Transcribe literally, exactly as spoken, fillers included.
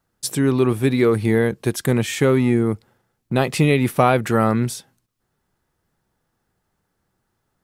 through a little video here that's going to show you nineteen eighty-five drums.